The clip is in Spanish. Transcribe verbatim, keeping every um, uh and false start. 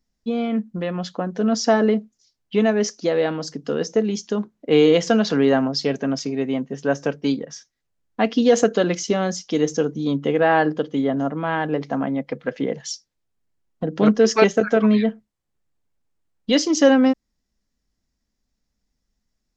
Bien, vemos cuánto nos sale. Y una vez que ya veamos que todo esté listo, eh, esto nos olvidamos, ¿cierto? En los ingredientes, las tortillas. Aquí ya es a tu elección si quieres tortilla integral, tortilla normal, el tamaño que prefieras. El ¿Por punto qué es que esta tortilla, yo sinceramente